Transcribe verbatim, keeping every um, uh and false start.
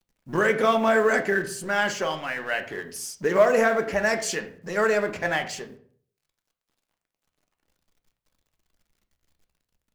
break all my records, smash all my records. They already have a connection. They already have a connection.